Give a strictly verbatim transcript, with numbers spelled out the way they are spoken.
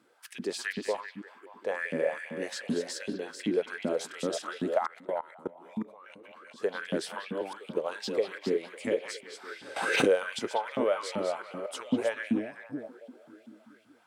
til december, da virksomhedsfiler, der er størst i gang for sender deres fremgående beredskab til indkaldt. Så går der jo altså to og en halv uge,